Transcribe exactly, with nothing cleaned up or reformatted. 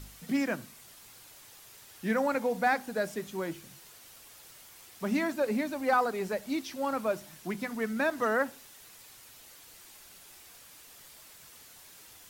beat him. You don't want to go back to that situation. But here's the, here's the reality, is that each one of us, we can remember